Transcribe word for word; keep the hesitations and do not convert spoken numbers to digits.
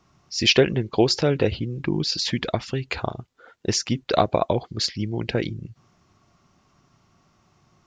Sie stellen den Großteil der Hindus Südafrika, es gibt aber auch Muslime unter ihnen.